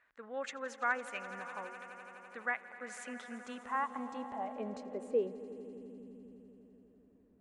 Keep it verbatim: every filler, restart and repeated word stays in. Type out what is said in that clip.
The water was rising in the hold. The wreck was sinking deeper and deeper into the sea.